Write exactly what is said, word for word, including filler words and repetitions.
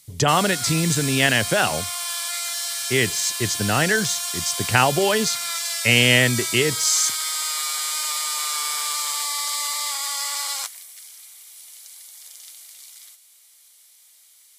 dominant teams in the N F L. It's it's the Niners, it's the Cowboys, and it's